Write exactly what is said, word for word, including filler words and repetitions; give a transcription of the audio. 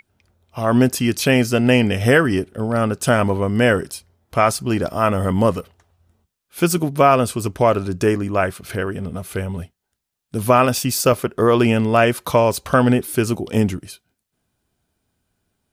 Armentia changed her name to Harriet around the time of her marriage, possibly to honor her mother. Physical violence was a part of the daily life of Harriet and her family. The violence she suffered early in life caused permanent physical injuries.